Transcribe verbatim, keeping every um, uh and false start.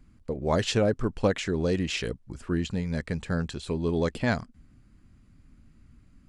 But why should I perplex your ladyship with reasoning that can turn to so little account?